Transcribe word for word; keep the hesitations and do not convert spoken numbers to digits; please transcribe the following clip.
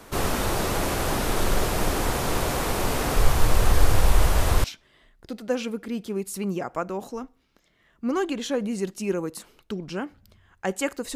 Кто-то даже выкрикивает: свинья подохла. Многие решают дезертировать тут же, а те, кто все